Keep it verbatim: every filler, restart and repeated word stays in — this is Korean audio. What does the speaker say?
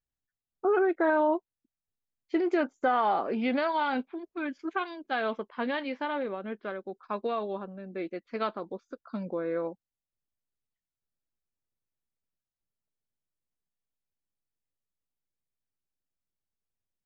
그러니까요. 심지어 진짜 유명한 콩쿨 수상자여서 당연히 사람이 많을 줄 알고 각오하고 갔는데 이제 제가 다 머쓱한 거예요.